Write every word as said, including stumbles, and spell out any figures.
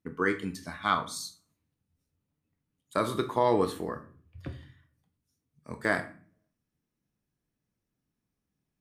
to break into the house. So that's what the call was for. Okay.